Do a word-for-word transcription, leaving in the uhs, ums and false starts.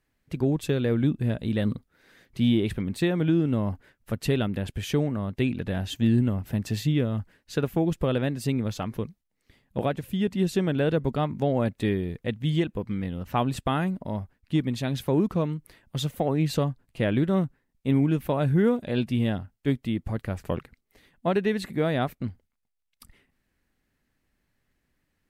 de gode til at lave lyd her i landet. De eksperimenterer med lyden og fortæller om deres passioner og deler deres viden og fantasier og sætter fokus på relevante ting i vores samfund. Og Radio fire, de har simpelthen lavet et program, hvor at, øh, at vi hjælper dem med noget faglig sparring og giver dem en chance for at udkomme. Og så får I så, kære lyttere, en mulighed for at høre alle de her dygtige podcastfolk. Og det er det, vi skal gøre i aften.